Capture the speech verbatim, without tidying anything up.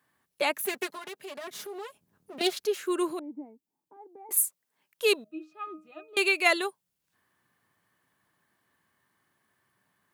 ট্যাক্সিতে করে ফেরার সময় বৃষ্টি শুরু হয়ে যায়, আর ব্যাস, কি বিশাল জ্যাম লেগে গেল!